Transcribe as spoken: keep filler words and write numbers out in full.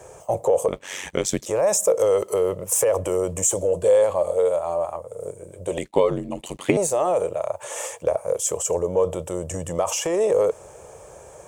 encore euh, ce qui reste, euh, euh, faire de, du secondaire euh, à, à, de l'école une entreprise, hein, la, la, sur, sur le mode de, du, du marché. Euh,